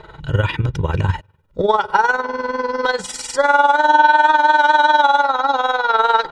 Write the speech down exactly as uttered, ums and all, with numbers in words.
रहमत वाला है।